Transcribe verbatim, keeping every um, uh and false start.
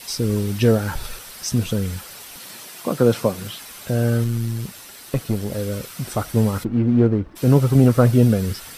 seu Giraffe, se não estou em erro. De qualquer das formas, um, aquilo era de facto um máfia. E eu digo, eu nunca comi no Frankie and Benny's,